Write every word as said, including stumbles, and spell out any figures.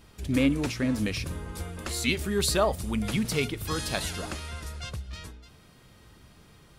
Manual transmission. See it for yourself when you take it for a test drive.